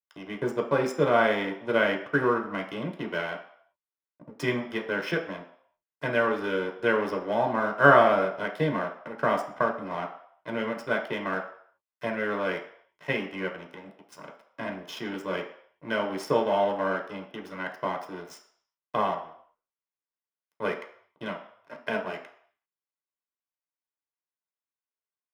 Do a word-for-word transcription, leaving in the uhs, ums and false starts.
because the place that I that I pre-ordered my GameCube at didn't get their shipment, and there was a there was a Walmart or a, a Kmart across the parking lot, and we went to that Kmart, and we were like, "Hey, do you have any GameCubes left?" And she was like, "No, we sold all of our GameCubes and Xboxes, um, like you know, at like